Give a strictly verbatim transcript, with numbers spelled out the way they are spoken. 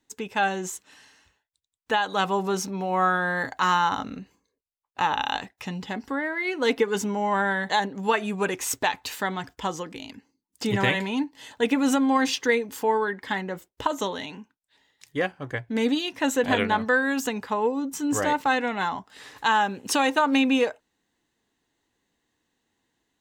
because that level was more um, uh, contemporary. Like, it was more uh, what you would expect from a puzzle game. Do you, you know think? what I mean? Like, it was a more straightforward kind of puzzling. Yeah, okay. Maybe because it had numbers know. and codes and stuff. Right. I don't know. Um, so I thought maybe